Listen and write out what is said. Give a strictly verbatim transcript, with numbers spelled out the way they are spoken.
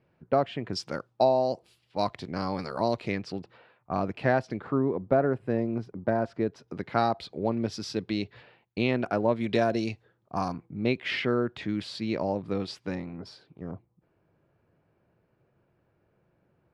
production because they're all fucked now and they're all canceled. Uh, the cast and crew of Better Things, Baskets, The Cops, One Mississippi, and I Love You, Daddy. Um, make sure to see all of those things, you know.